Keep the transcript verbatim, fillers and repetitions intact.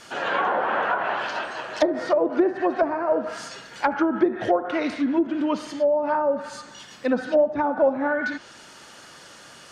And so this was the house. After a big court case, we moved into a small house in a small town called Harrington.